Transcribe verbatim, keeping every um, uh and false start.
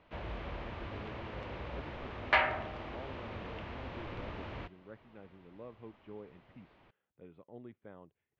Recognizing the love, hope, joy, and peace that is only found